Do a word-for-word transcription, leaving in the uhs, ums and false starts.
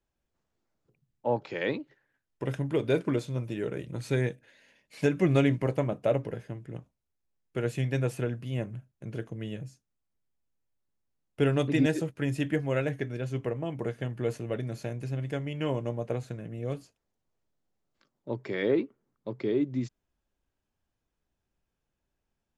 Ok. Por ejemplo, Deadpool es un antihéroe y no sé. Deadpool no le importa matar, por ejemplo. Pero sí intenta hacer el bien, entre comillas. Pero no tiene esos principios morales que tendría Superman, por ejemplo, de salvar inocentes en el camino o no matar a sus enemigos. Ok, ok,